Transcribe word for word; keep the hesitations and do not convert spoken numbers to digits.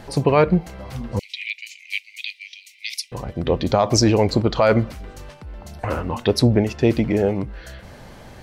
zubereiten und dort die Datensicherung zu betreiben. Äh, noch dazu bin ich tätig im